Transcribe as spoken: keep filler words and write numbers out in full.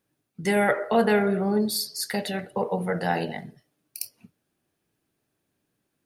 There are other ruins scattered all over the island.